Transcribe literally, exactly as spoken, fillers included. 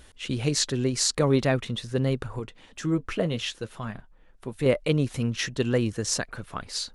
She hastily scurried out into the neighborhood to replenish the fire, for fear anything should delay the sacrifice.